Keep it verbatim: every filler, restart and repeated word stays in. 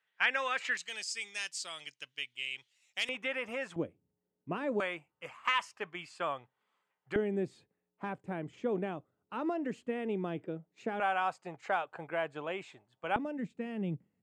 I know Usher's going to sing that song at the big game, and he did it his way. My way, it has to be sung during this halftime show. Now, I'm understanding, Micah, shout out Austin Trout, congratulations, but I'm understanding